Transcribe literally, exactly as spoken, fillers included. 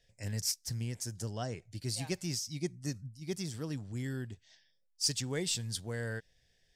And it's, to me, it's a delight because yeah. you get these, you get the, you get these really weird situations where